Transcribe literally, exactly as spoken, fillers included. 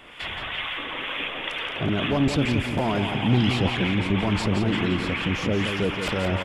And that one seventy-five milliseconds with one seventy-eight milliseconds shows that uh,